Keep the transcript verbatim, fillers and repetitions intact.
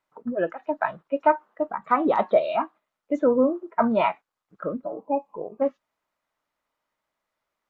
cũng như là cách các bạn cái cách các bạn khán giả trẻ, cái xu hướng âm nhạc hưởng thụ khác của cái